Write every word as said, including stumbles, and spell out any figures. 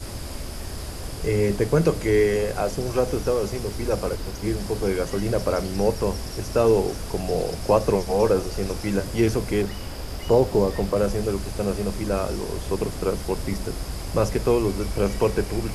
Eh, te cuento que hace un rato estaba haciendo fila para conseguir un poco de gasolina para mi moto. He estado como cuatro horas haciendo fila y eso que es poco a comparación de lo que están haciendo fila los otros transportistas, más que todo los del transporte público.